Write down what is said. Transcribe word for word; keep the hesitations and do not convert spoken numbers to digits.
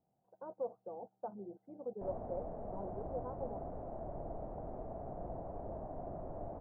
importante parmi les fibres de l'orchestre dans les opéras romantiques.